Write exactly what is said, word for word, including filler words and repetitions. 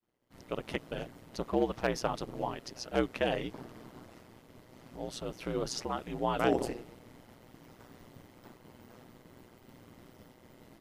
Got a kick there. Took all the pace out of the white. It's okay. Also through a slightly wide angle.